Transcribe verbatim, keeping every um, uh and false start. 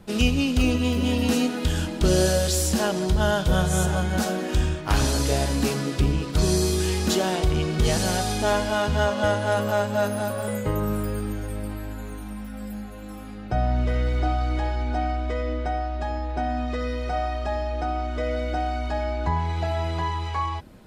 Ingin bersama agar mimpiku jadi nyata.